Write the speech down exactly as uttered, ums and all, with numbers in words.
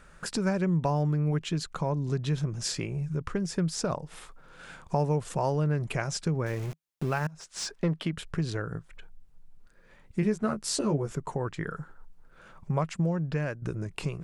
Next to that embalming which is called legitimacy, the prince himself, although fallen and cast away, lasts and keeps preserved. It is not so with the courtier, much more dead than the king.